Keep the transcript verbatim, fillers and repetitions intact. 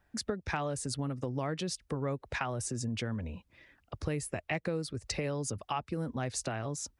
Königsberg Palace is one of the largest Baroque palaces in Germany, a place that echoes with tales of opulent lifestyles,